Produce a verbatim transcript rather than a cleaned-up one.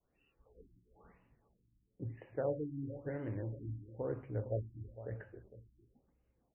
Its southern terminus is Port Lavaca, Texas.